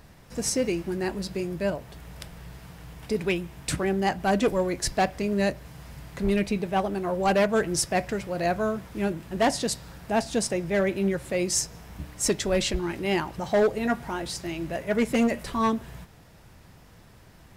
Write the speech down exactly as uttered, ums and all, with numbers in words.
the city when that was being built? Did we trim that budget? Were we expecting that community development or whatever, inspectors, whatever? You know, and that's just that's just a very in-your-face situation right now. The whole enterprise thing, that everything that Tom